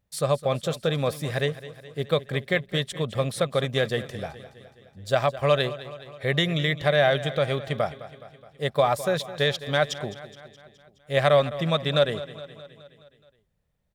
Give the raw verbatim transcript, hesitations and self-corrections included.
ଶହ ପଞ୍ଚସ୍ତରୀ ମସିହାରେ ଏକ କ୍ରିକେଟ୍ ପିଚ୍‌କୁ ଧ୍ୱଂସ କରିଦିଆଯାଇଥିଲା, ଯାହା ଫଳରେ ହେଡିଂଲିଠାରେ ଆୟୋଜିତ ହେଉଥିବା ଏକ ଆଶେସ୍ ଟେଷ୍ଟ ମ୍ୟାଚ୍‌କୁ ଏହାର ଅନ୍ତିମ ଦିନରେ